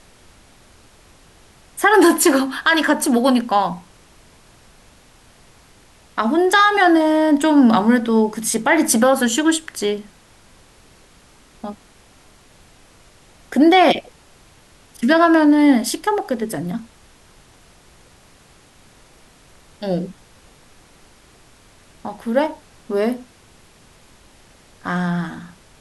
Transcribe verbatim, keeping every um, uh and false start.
사람 다치고, 아니, 같이 먹으니까. 아, 혼자 하면은 좀 아무래도, 그치, 빨리 집에 와서 쉬고 싶지. 어. 근데 집에 가면은 시켜 먹게 되지 않냐? 어. 아, 그래? 왜? 아.